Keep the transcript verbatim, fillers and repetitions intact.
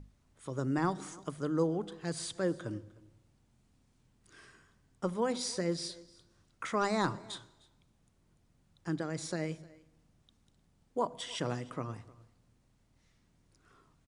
For the mouth of the Lord has spoken. A voice says, cry out. And I say, what shall I cry?